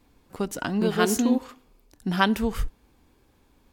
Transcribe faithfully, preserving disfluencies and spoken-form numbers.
kurz angerissen. Ein Handtuch? Ein Handtuch